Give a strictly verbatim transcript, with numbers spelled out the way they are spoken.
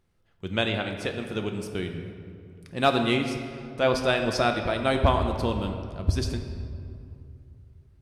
with many having tipped them for the wooden spoon. In other news, Dale Steyn will sadly play no part in the tournament, a persistent